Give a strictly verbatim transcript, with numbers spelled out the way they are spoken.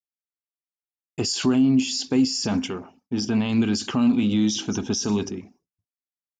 Esrange Space Center is the name that is currently used for the facility.